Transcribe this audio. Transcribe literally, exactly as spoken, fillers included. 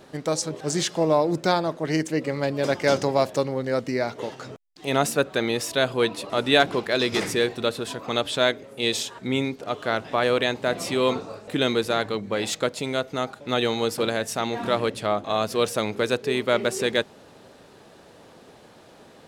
mint az, hogy az iskola után akkor hétvégén menjenek el tovább tanulni a diákok. Én azt vettem észre, hogy a diákok eléggé céltudatosak manapság, és mind akár pályaorientáció, különböző ágakba is kacsingatnak. Nagyon vonzó lehet számukra, hogyha az országunk vezetőivel beszélget.